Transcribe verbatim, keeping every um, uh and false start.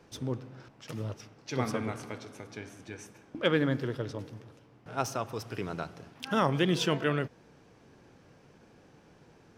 Mult și-a donat. Ce v-am îndemnat să faceți acest gest? Evenimentele care s-au întâmplat. Asta a fost prima dată. Ah, am venit și eu împreună